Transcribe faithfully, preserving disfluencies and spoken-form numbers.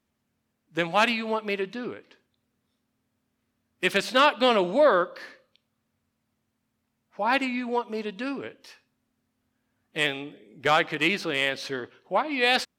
then why do you want me to do it? If it's not going to work, why do you want me to do it? And God could easily answer, why are you asking